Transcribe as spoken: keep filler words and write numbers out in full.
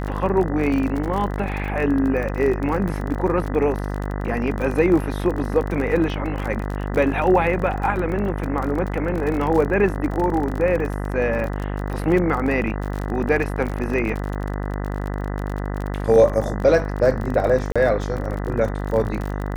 التخرج ويناطح المهندس الديكور راس براس، يعني يبقى زيه في السوق بالظبط، ما يقلش عنه حاجه، بل هو هيبقى اعلى منه في المعلومات كمان، لان هو دارس ديكور ودارس تصميم معماري ودارس تنفيذيه. هو خد بالك ده جديد عليا شويه، علشان انا كل اعتقادي